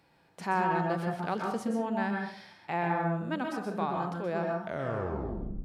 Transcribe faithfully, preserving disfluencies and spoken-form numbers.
tärande framförallt för Simone, eh, men också för barnen tror jag.